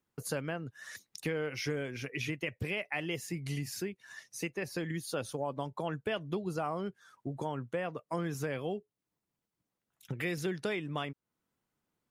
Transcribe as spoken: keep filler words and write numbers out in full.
cette semaine que je, je j'étais prêt à laisser glisser, c'était celui de ce soir. Donc, qu'on le perde douze à un ou qu'on le perde un zéro, le résultat est le même.